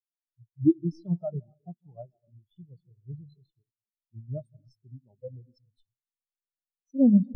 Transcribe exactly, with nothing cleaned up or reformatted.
Vous pouvez aussi en parler à votre entourage et nous suivre sur les réseaux sociaux. Les liens sont disponibles en bas de la description.